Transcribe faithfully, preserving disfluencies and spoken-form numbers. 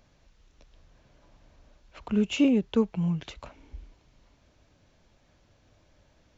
включи ютуб мультик